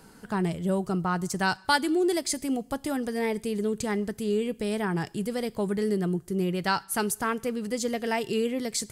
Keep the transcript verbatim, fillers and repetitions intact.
ാണ് രോഗം ബാധിച്ചത്. പതിമൂന്ന് ലക്ഷത്തി മുപ്പത്തി ഒൻപതിനായിരത്തി ഇരുന്നൂറ്റി അൻപത്തി ഏഴ് പേരാണ് ഇതുവരെ കോവിഡിൽ നിന്ന് മുക്തി നേടിയത്. സംസ്ഥാനത്തെ വിവിധ ജില്ലകളായി ഏഴ് ലക്ഷത്തി